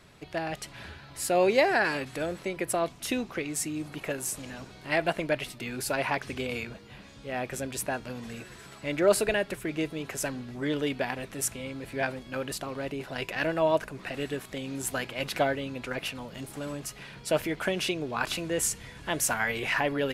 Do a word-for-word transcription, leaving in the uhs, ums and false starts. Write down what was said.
like that. So yeah, don't think it's all too crazy because, you know, I have nothing better to do, so I hack the game. Yeah, because I'm just that lonely. And you're also gonna have to forgive me because I'm really bad at this game if you haven't noticed already. Like, I don't know all the competitive things like edge guarding and directional influence. So if you're cringing watching this, I'm sorry. I really